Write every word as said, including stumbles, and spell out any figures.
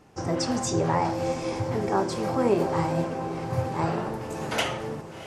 的聚集来恩膏聚会来来